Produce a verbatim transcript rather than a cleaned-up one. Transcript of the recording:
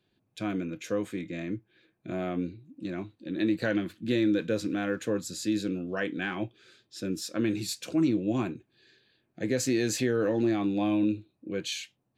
time in the trophy game. Um, you know, in any kind of game that doesn't matter towards the season right now, since, I mean, he's twenty-one. I guess he is here only on loan, which